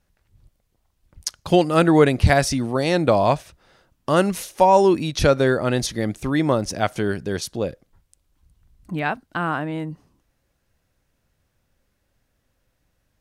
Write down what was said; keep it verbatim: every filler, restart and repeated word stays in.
Colton Underwood and Cassie Randolph unfollow each other on Instagram three months after their split. Yep. Uh, I mean,